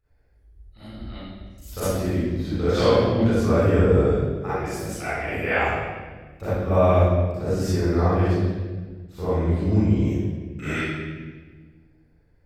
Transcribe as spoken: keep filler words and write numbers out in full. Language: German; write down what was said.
Sagt die Süddeutsche, das war hier, Mann, ist das lange her. Das war, das ist hier eine Nachricht vom Juni.